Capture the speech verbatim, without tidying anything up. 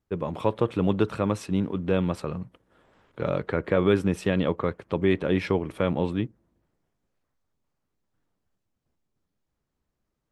تبقى مخطط لمدة خمس سنين قدام مثلا، ك ك كبزنس يعني، او كطبيعة اي شغل، فاهم قصدي؟